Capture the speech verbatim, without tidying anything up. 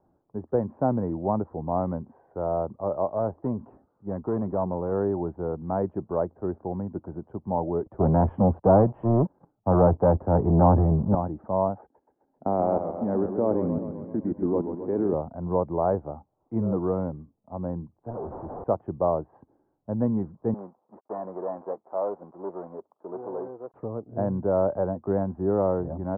there's been so many wonderful moments. Uh, I, I think, you know, Green and Gold Malaria was a major breakthrough for me because it took my work to a national stage. Mm-hmm. I wrote that uh, in nineteen ninety-five. Uh, you know, reciting tribute to Roger Federer and Rod Laver in the room. I mean, that was just such a buzz. And then you've then you're standing at Anzac Cove and delivering it to Gallipoli. Yeah, that's right. Yeah. And uh, and at Ground Zero, yeah. you know,